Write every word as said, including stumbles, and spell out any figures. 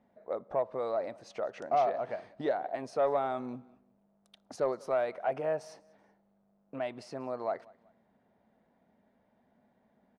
uh, proper like infrastructure and oh, shit. Okay. Yeah, and so um, so it's like I guess maybe similar to like